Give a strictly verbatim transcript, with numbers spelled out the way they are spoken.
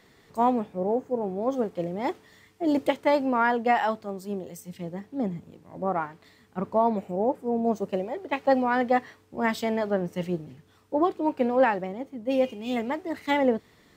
ارقام والحروف والرموز والكلمات اللي بتحتاج معالجه او تنظيم الاستفاده منها. يبقى عباره عن ارقام وحروف ورموز وكلمات بتحتاج معالجه وعشان نقدر نستفيد منها. وبرضه ممكن نقول على البيانات ديت ان هي الماده الخام اللي